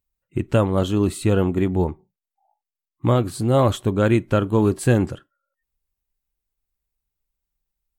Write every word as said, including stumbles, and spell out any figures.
и там ложилась серым грибом. Макс знал, что горит торговый центр.